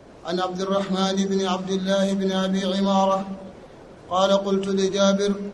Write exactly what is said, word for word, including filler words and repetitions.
عن عبد الرحمن بن عبد الله بن أبي عمارة قال قلت لجابر